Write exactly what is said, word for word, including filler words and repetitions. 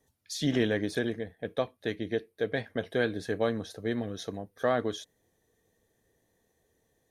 Siililegi selge, et apteegikette pehmelt öeldes ei vaimusta võimalus oma praegust